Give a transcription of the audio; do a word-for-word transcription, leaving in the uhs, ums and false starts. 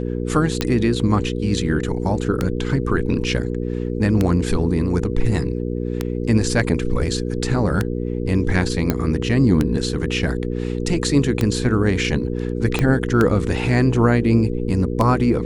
First, it is much easier to alter a typewritten check than one filled in with a pen. In the second place, a teller, in passing on the genuineness of a check, takes into consideration the character of the handwriting in the body of